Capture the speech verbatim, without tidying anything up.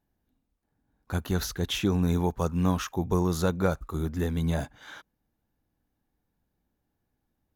Как я вскочил на его подножку, было загадкою для меня.